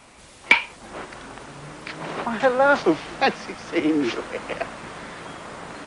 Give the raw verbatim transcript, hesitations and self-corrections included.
Oh, hello. Fancy seeing you here.